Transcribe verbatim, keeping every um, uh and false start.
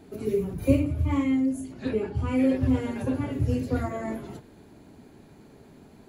Do they have big pens? Do they have pilot pens? What kind of paper?